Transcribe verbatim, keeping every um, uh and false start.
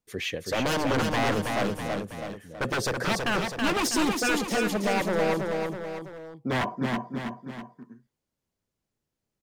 for shit. So I'm not going to bother fighting. But there's a couple. You ever seen First Ten from Navarone? No, no, no, no.